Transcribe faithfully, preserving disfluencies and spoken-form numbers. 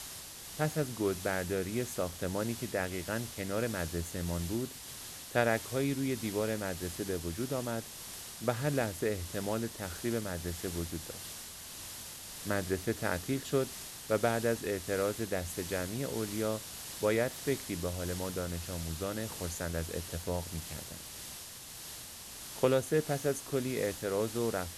پس از گودبرداری ساختمانی که دقیقاً کنار مدرسه من بود، ترک‌هایی روی دیوار مدرسه به وجود آمد و هر لحظه احتمال تخریب مدرسه وجود داشت. مدرسه تعطیل شد و بعد از اعتراض دست جمعی اولیا باید فکری به حال ما دانش آموزان خرسند از اتفاق می‌کردند. خلاصه پس از کلی اعتراض و رفت